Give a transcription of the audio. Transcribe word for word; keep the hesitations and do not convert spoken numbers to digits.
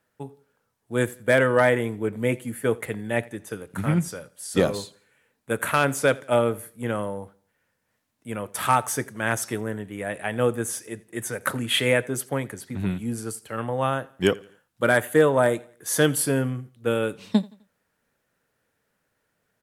with better writing would make you feel connected to the concept. Mm-hmm. So yes. the concept of, you know, you know, toxic masculinity. I, I know this, it, it's a cliche at this point because people mm-hmm. use this term a lot. Yep. But I feel like Simpson, the